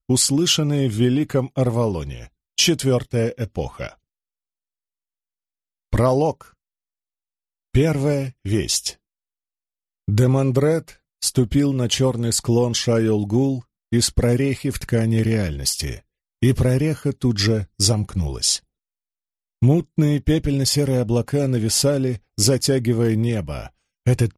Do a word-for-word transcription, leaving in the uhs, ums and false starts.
услышанные в Великом Арвалоне. Четвертая эпоха. Пролог. Первая весть. Демандрет ступил на черный склон Шайол-Гул из прорехи в ткани реальности, и прореха тут же замкнулась. Мутные пепельно-серые облака нависали, затягивая небо. Этот